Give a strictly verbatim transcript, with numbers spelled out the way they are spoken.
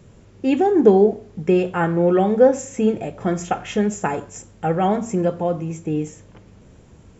Even though they are no longer seen at construction sites around Singapore these days